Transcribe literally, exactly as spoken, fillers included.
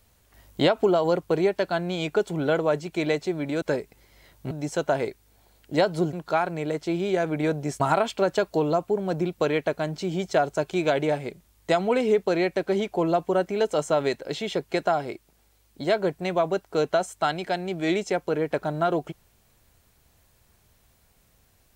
या पुलावर पर्यटकांनी एकच हुल्लडबाजी केल्याचे व्हिडिओ दिसत आहे। या झुलून कार नेल्याचेही या व्हिडिओत दिसत। महाराष्ट्राच्या कोल्हापूरमधील पर्यटकांची ही चारचाकी गाडी आहे, त्यामुळे हे पर्यटकही कोल्हापुरातीलच असावेत अशी शक्यता आहे। या घटनेबाबत कळताच स्थानिकांनी वेळीच या पर्यटकांना रोखले।